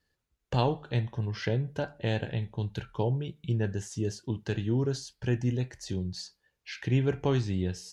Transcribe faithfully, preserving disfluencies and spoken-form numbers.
Pauc enconuschenta era encuntercomi ina da sias ulteriuras predilecziuns: scriver poesias.